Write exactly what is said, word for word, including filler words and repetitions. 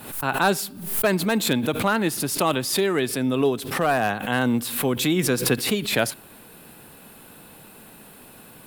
Uh, as Ben's mentioned, the plan is to start a series in the Lord's Prayer and for Jesus to teach us